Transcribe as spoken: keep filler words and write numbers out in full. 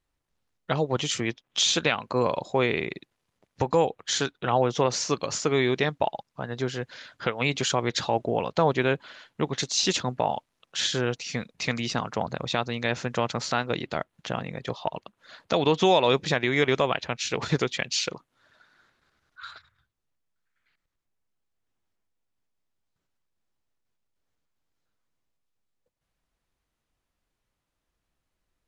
然后我就属于吃两个会不够吃，然后我就做了四个，四个又有点饱，反正就是很容易就稍微超过了。但我觉得如果是七成饱是挺挺理想的状态，我下次应该分装成三个一袋儿，这样应该就好了。但我都做了，我又不想留一个留到晚上吃，我就都全吃了。